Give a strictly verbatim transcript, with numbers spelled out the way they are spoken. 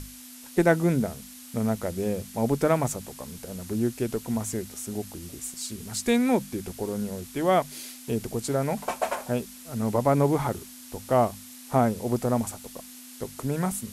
武田軍団の中で、まあ、信虎正とかみたいな武勇系と組ませるとすごくいいですし、まあ、四天王っていうところにおいては、えー、とこちらの、はい、あの馬場信春とか、はい、信虎正とかと組みますの